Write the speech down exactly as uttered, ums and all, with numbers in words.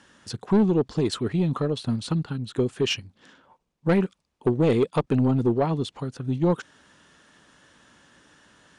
It's a queer little place where he and Cardlestone sometimes go fishing, right away up in one of the wildest parts of the Yorkshire.